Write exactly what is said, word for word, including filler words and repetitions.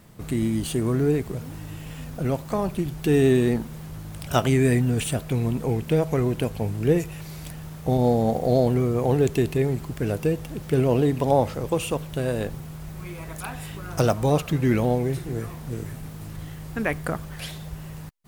qui s'évoluait, quoi. Alors quand il était arrivé à une certaine hauteur, pas la hauteur qu'on voulait, on, on, le, on le têtait, on lui coupait la tête, et puis alors les branches ressortaient oui, à, la base, à la base tout du long, oui. oui, oui. D'accord.